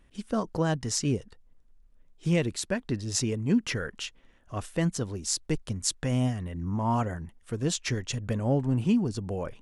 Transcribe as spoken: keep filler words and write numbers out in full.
He felt glad to see it. He had expected to see a new church, offensively spick and span and modern, for this church had been old when he was a boy.